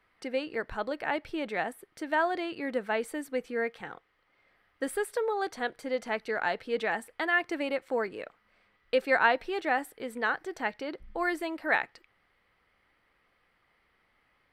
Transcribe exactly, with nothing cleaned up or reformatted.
Activate your public I P address to validate your devices with your account. The system will attempt to detect your I P address and activate it for you. If your I P address is not detected or is incorrect,